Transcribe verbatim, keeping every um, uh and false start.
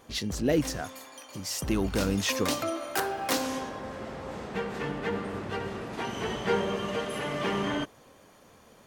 Later, he's still going strong.